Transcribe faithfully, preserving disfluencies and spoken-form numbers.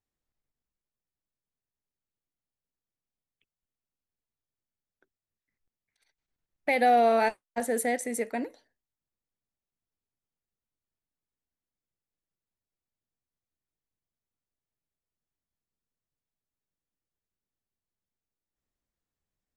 Pero ¿haces ejercicio con él?